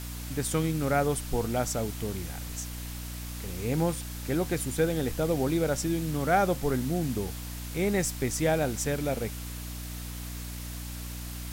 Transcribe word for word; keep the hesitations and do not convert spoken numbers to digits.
son ignorados por las autoridades. Creemos que lo que sucede en el estado Bolívar ha sido ignorado por el mundo, en especial al ser la región